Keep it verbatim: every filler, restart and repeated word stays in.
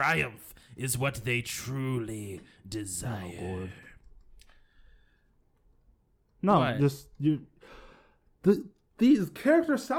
triumph is what they truly desire. Oh, no, what? just you. The these characters